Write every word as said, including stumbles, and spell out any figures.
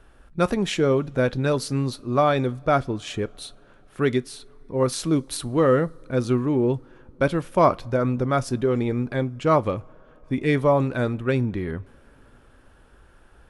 Nothing showed that Nelson's line of battleships, frigates, or sloops were, as a rule, better fought than the Macedonian and Java, the Avon and Reindeer.